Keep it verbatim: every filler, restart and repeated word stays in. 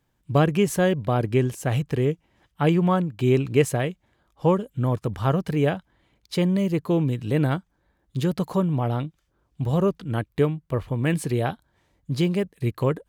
ᱵᱟᱨᱜᱮᱥᱟᱭ ᱵᱟᱨᱜᱮᱞ ᱥᱟᱹᱦᱤᱛ ᱨᱮ ᱟᱭᱩᱢᱟᱹᱱ ᱜᱮᱞ ᱜᱮᱥᱟᱭ ᱦᱚᱲ ᱱᱚᱨᱛᱷ ᱵᱷᱟᱨᱚᱛ ᱨᱮᱭᱟᱜ ᱪᱮᱱᱱᱟᱭ ᱨᱮᱠᱚ ᱢᱤᱫ ᱞᱮᱱᱟ, ᱡᱚᱛᱚᱠᱷᱚᱱ ᱢᱟᱲᱟᱝ ᱵᱷᱚᱨᱚᱛ ᱱᱟᱴᱴᱚᱢ ᱯᱟᱨᱯᱷᱚᱨᱢᱮᱱᱥ ᱨᱮᱭᱟᱜ ᱡᱮᱜᱮᱫ ᱨᱮᱠᱚᱨᱰ ᱾